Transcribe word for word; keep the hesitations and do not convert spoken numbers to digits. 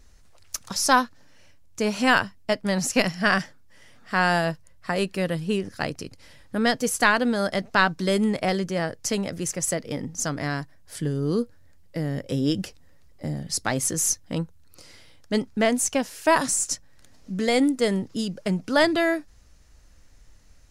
Og så det her, at man skal have, have, have ikke gjort det helt rigtigt. Når det starter med at bare blende alle de der ting, at vi skal sætte ind, som er fløde, øh, æg, øh, spices. Ikke? Men man skal først blende den i en blender